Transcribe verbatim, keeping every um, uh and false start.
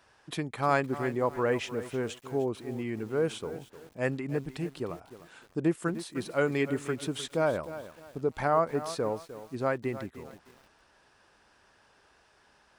in kind between the operation of first cause in the universal and in the particular. The difference is only a difference of scale, but the power itself is identical.